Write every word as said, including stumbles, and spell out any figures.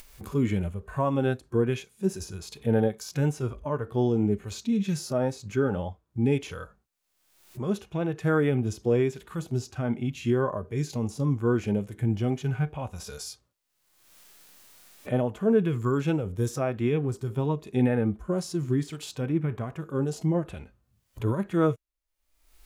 Conclusion of a prominent British physicist in an extensive article in the prestigious science journal Nature. Most planetarium displays at Christmas time each year are based on some version of the conjunction hypothesis. An alternative version of this idea was developed in an impressive research study by Doctor Ernest Martin, director of